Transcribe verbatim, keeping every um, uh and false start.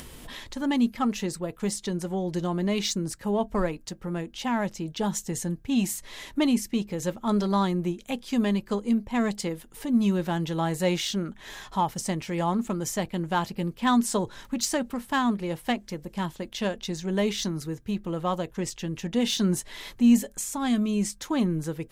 To the many countries where Christians of all denominations cooperate to promote charity, justice and peace, many speakers have underlined the ecumenical imperative for new evangelization. Half a century on from the Second Vatican Council, which so profoundly affected the Catholic Church's relations with people of other Christian traditions, these Siamese twins of